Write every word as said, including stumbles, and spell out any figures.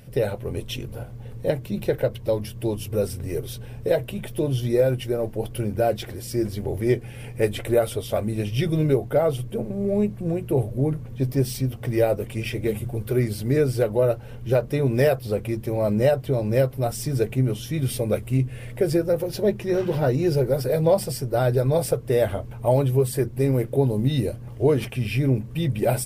Terra Prometida. É aqui que é a capital de todos os brasileiros. É aqui que todos vieram e tiveram a oportunidade de crescer, desenvolver, é, de criar suas famílias. Digo, no meu caso, tenho muito, muito orgulho de ter sido criado aqui. Cheguei aqui com três meses e agora já tenho netos aqui. Tenho uma neta e um neto nascidos aqui. Meus filhos são daqui. Quer dizer, você vai criando raiz. É a nossa cidade, é a nossa terra, onde você tem uma economia hoje que gira um P I B